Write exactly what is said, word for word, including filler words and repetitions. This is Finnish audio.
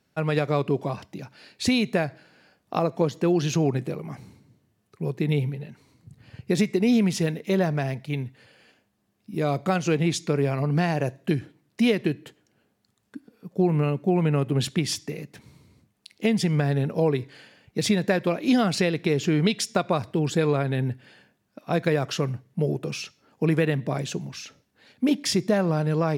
Maailma jakautuu kahtia. Siitä alkoi sitten uusi suunnitelma. Luotiin ihminen. Ja sitten ihmisen elämäänkin ja kansojen historiaan on määrätty tietyt kulminoitumispisteet. Ensimmäinen oli, ja siinä täytyy olla ihan selkeä syy, miksi tapahtuu sellainen aikajakson muutos, oli vedenpaisumus. Miksi tällainen laite